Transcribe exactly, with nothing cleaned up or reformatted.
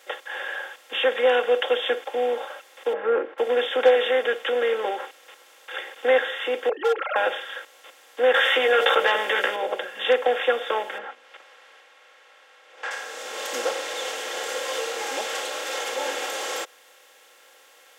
Je viens à votre secours pour, pour me soulager de tous mes maux. Merci pour vos grâces. Merci Notre-Dame de Lourdes. J'ai confiance en vous.